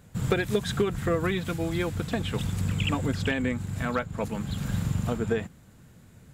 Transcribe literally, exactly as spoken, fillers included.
but it looks good for a reasonable yield potential, notwithstanding our rat problems over there.